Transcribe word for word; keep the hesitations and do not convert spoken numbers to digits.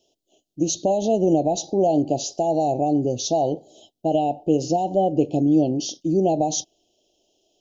Disposa d'una bàscula encastada arran del sòl per a pesada de camions i una bàscula